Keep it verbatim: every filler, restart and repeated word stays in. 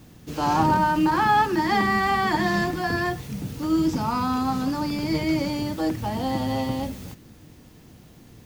Va ma mère, vous en auriez regret.